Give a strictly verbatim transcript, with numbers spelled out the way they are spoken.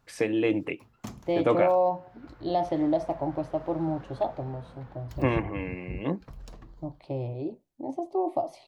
Excelente. De Te toca. hecho, la célula está compuesta por muchos átomos, entonces. Ujú. Ok, esa estuvo fácil.